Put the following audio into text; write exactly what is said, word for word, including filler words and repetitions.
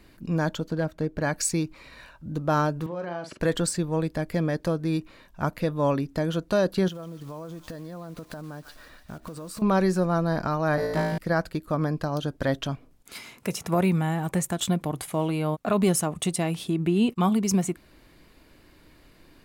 na čo teda v tej praxi dbá dôraz, prečo si volí také metódy, aké volí. Takže to je tiež veľmi dôležité, nielen to tam mať ako zosumarizované, ale aj krátky komentár, že prečo. Keď tvoríme atestačné portfólio, robia sa určite aj chyby. Mohli by sme si